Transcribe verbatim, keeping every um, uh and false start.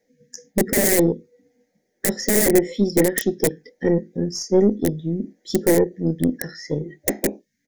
Michael Ursel est le fils de l'architecte Anne Ursel et du psychologue Libby Ursel.